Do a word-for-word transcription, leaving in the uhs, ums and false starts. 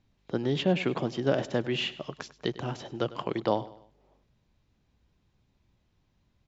The nation should consider establishing a data center corridor.